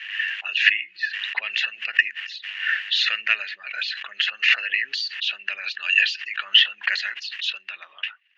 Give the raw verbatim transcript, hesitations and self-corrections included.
Els fills, quan són petits, són de les mares, quan són fadrins, són de les noies i quan són casats, són de la dona.